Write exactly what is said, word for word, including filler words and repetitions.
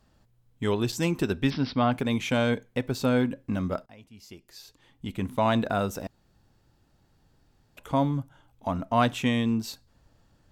You're listening to the Business Marketing Show, episode number eighty-six. You can find us at com on iTunes,